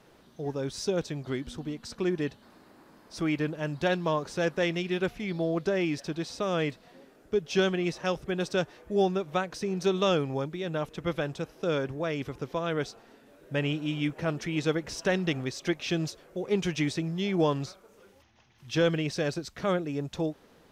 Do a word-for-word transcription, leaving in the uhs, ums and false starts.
although certain groups will be excluded. Sweden and Denmark said they needed a few more days to decide, but Germany's health minister warned that vaccines alone won't be enough to prevent a third wave of the virus. Many E U countries are extending restrictions or introducing new ones. Germany says it's currently in talks